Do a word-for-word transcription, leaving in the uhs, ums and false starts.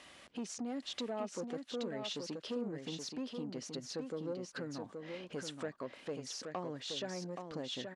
He snatched it off with a flourish as he came within speaking distance of the Little Colonel, his freckled face all ashine with pleasure.